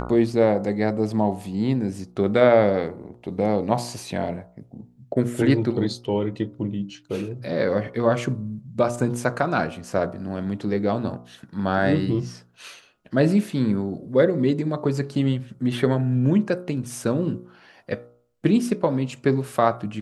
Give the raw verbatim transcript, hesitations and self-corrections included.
depois da, da Guerra das Malvinas e toda, toda, nossa senhora, Conjuntura conflito, histórica e política, né? é, eu, ach- eu acho bastante sacanagem, sabe? Não é muito legal, não. Uhum. Mas, mas enfim, o, o Iron Maiden, uma coisa que me, me chama muita atenção é principalmente pelo fato de